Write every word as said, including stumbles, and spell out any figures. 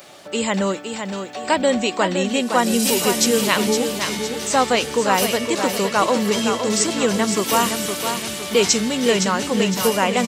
Y Hà Nội, Y Hà Nội, các đơn vị quản lý liên quan nhưng vụ việc chưa ngã ngũ. Do vậy, cô gái vẫn tiếp tục tố cáo ông Nguyễn Hữu Tú suốt nhiều năm vừa qua. Để chứng minh lời nói của mình, cô gái đăng